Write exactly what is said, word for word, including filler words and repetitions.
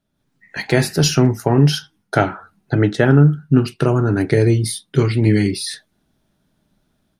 Aquestes són fonts que, de mitjana, no es troben en aquells dos nivells.